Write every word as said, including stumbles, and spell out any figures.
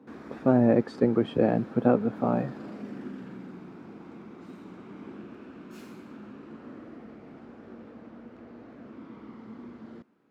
fire extinguisher and put out the fire.